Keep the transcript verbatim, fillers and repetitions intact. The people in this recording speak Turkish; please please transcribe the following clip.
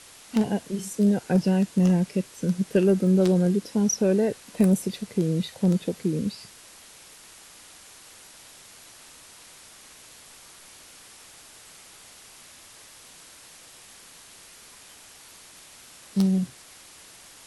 Aa, ismini acayip merak ettim. Hatırladığında bana lütfen söyle. Teması çok iyiymiş, konu çok iyiymiş. Evet.